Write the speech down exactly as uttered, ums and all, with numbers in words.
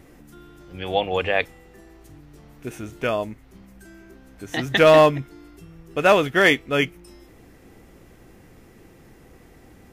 Give me one Warjack. This is dumb. This is dumb. But that was great. Like,